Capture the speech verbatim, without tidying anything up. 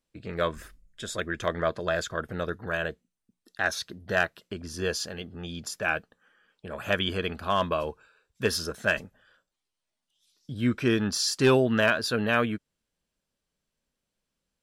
Speaking of, just like we were talking about the last card, if another Granite-esque deck exists and it needs that, you know, heavy-hitting combo, this is a thing. You can still now, so now you